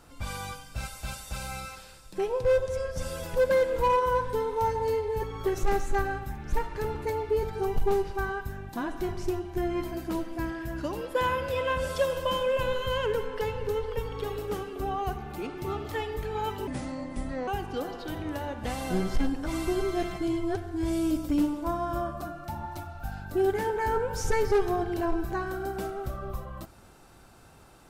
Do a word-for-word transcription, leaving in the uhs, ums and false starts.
Cánh bướm xinh xinh thu bên hoa, hương hoa ngây ngất từ xa xa. Sắc thắm cánh biết không phôi pha, hoa thêm xinh tươi vẫn câu ca. Không gian như nắng trong bao la, lúc cánh bướm nâng trong hương hoa. Tiếng bướm thanh thang giữa xuân là đà. Mùa xuân ấm bướm ngất ngây ngất ngây tình hoa, như đang đắm say rồi hồn lòng ta.